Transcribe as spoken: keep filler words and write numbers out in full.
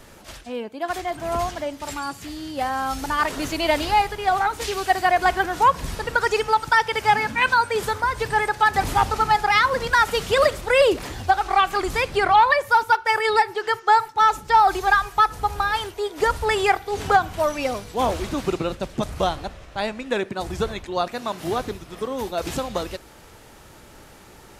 Eh, tidak ada net drone, ada informasi yang menarik di sini dan iya itu dia langsung dibuka dengan Black Dragon Form, tapi bakal jadi peletakan dengan penalty zone maju ke depan dan satu pemain tereliminasi, killing spree bahkan berhasil disecure oleh sosok Terril dan juga Bang Pascal di mana empat pemain, tiga player tumbang for real. Wow, itu benar-benar cepat banget timing dari penalty zone yang dikeluarkan membuat tim Tututuru nggak bisa membalikkan.